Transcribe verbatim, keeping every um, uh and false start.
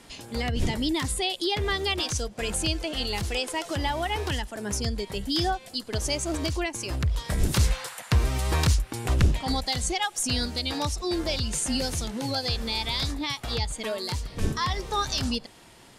La vitamina C y el manganeso presentes en la fresa colaboran con la formación de tejido y procesos de curación. Como tercera opción tenemos un delicioso jugo de naranja y acerola, alto en vitamina C.